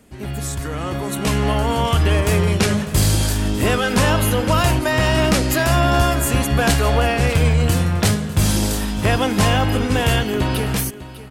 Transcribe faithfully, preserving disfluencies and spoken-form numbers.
If the struggle's one more day, heaven helps the white man who turns his back away. Heaven help the man who gets